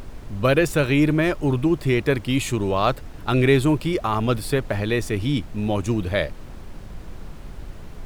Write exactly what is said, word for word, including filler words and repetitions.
برصغیر میں اردو تھیٹر کی شروعات انگریزوں کی آمد سے پہلے سے ہی موجود ہے۔